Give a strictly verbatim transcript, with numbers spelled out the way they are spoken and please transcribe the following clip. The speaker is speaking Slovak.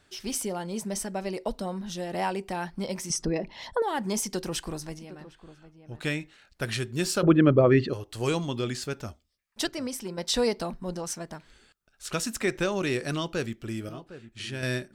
V vysielaní sme sa bavili o tom, že realita neexistuje. No a dnes si to trošku rozvedieme. OK, takže dnes sa budeme baviť o tvojom modeli sveta. Čo ty myslíme? Čo je to model sveta? Z klasickej teórie en el pé vyplýva, že